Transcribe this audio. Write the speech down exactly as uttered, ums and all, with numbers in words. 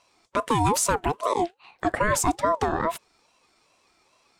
but they live separately across a total of